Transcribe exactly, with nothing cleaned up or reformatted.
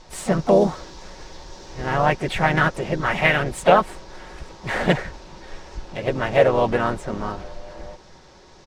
simple, and I like to try not to hit my head on stuff. I hit my head a little bit on some uh,